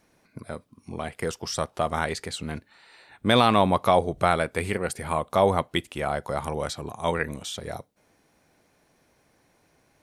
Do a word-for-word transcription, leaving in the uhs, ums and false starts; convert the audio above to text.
Mulla ehkä joskus saattaa vähän iskeä sellainen melanooma kauhu päälle, että hirveästi kauhean pitkiä aikoja haluaisi olla auringossa. Ja